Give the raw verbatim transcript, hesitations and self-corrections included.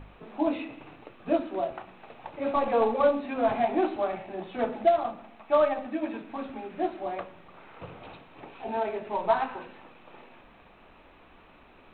push this way. If I go one, two, and I hang this way, and then strip it down, all you have to do is just push me this way, and then I get thrown backwards.